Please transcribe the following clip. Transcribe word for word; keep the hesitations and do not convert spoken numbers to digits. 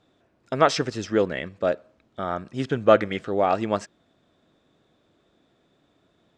I'm not sure if it's his real name, but um, he's been bugging me for a while. He wants